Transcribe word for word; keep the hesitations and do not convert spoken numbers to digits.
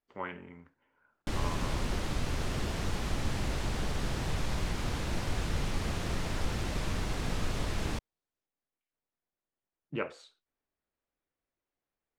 pointing. Yes.